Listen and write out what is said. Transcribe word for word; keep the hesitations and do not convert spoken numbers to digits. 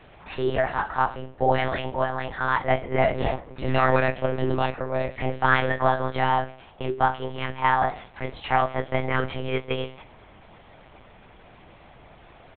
See your hot coffee boiling, boiling hot. That, that, yeah. Do you know when I put them in the microwave? And find the global job in Buckingham Palace. Prince Charles has been known to use these.